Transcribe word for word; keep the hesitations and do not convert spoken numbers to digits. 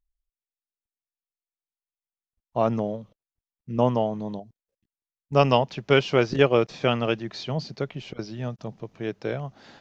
Ah non, non, non, non, non. Non, non, tu peux choisir euh, de faire une réduction, c'est toi qui choisis en tant que propriétaire.